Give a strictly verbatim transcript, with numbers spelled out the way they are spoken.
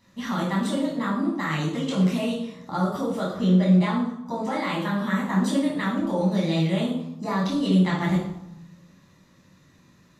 Hội tắm suối nước nóng tại Tứ Trùng Khê ở khu vực huyện Bình Đông cùng với lại văn hóa tắm suối nước nóng của người Lệ Rên. Giờ cái gì luyện tập và thực